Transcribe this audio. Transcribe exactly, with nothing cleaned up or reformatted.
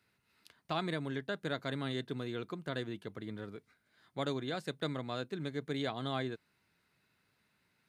தாமிரம் உள்ளிட்ட பிற கரிம ஏற்றுமதிகளுக்கும் தடை விதிக்கப்படுகின்றது. வடகொரியா செப்டம்பர் மாதத்தில் மிகப்பெரிய அணு ஆயுத